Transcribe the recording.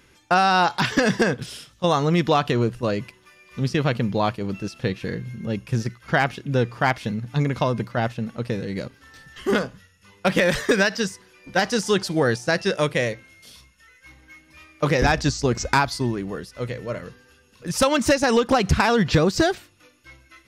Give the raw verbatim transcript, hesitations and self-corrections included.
Uh, hold on. Let me block it with like. Let me see if I can block it with this picture. Like, cause the crap, the craption. I'm gonna call it the craption. Okay, there you go. Okay, that just that just looks worse. That just okay. Okay, that just looks absolutely worse. Okay, whatever. Someone says I look like Tyler Joseph.